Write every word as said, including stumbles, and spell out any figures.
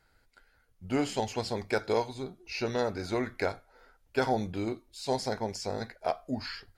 deux cent soixante-quatorze chemin des Olcas, quarante-deux, cent cinquante-cinq à Ouche